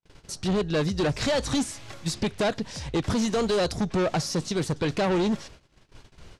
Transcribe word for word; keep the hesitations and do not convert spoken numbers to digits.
inspirée de la vie de la créatrice du spectacle et présidente de la troupe associative, elle s'appelle Caroline.